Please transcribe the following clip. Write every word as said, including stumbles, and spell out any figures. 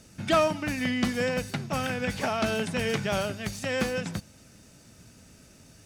Don't believe it only because they don't exist.